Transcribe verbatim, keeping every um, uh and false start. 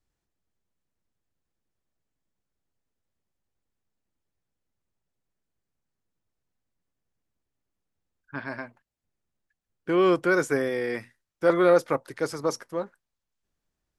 ¿Tú, tú eres de... ¿Tú alguna vez practicaste básquetbol?